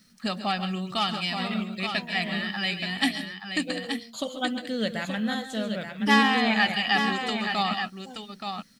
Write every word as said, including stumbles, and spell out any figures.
เผื่อพลอยมันรู้ก่อนไงว่ามันเฮ้ยแปลกๆนะอะไรเงี้ยอะไรเงี้ยคนวันเกิดอ่ะมันน่าจะแบบได้อาจจะแอบรู้ตัวก่อนแอบรู้ตัวก่อน